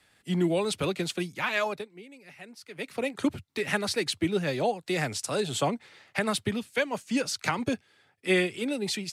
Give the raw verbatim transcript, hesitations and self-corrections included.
i New Orleans Pelicans, fordi jeg er jo af den mening, at han skal væk fra den klub. Det, han har slet ikke spillet her i år. Det er hans tredje sæson. Han har spillet femogfirs kampe øh, indledningsvis.